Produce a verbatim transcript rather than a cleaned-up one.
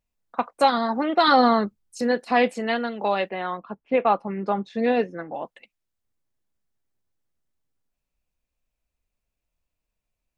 각자 혼자 지내, 잘 지내는 거에 대한 가치가 점점 중요해지는 것 같아.